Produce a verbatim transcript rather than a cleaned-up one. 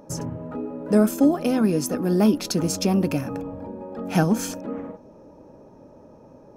There are four areas that relate to this gender gap: health,